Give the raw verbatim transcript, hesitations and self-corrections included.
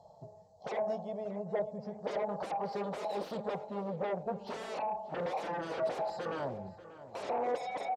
Kendi gibi nice küçüklerin kapısında eşik ettiğini gördükçe bunu anlayacaksın.